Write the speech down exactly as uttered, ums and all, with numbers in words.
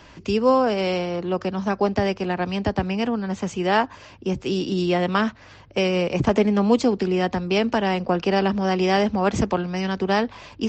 Eh, lo que nos da cuenta de que la herramienta también era una necesidad y, y, y además eh, está teniendo mucha utilidad también para en cualquiera de las modalidades moverse por el medio natural y